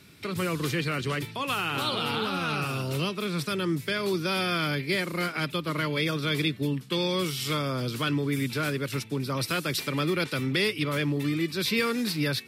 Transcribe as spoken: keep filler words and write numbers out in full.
Espanyol, Roger Gerard Jovany. Hola! Hola! Hola! Els altres estan en peu de guerra a tot arreu. Ahir els agricultors eh, es van mobilitzar a diversos punts de l'estat. A Extremadura també hi va haver mobilitzacions i, es